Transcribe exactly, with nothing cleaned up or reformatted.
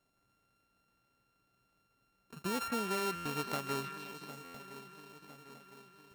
Песню «Я иду за тобой».